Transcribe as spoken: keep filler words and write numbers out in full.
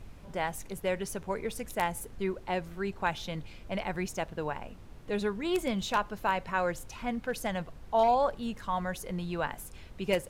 Desk is there to support your success through every question and every step of the way. There's a reason Shopify powers ten percent of all e-commerce in the U S because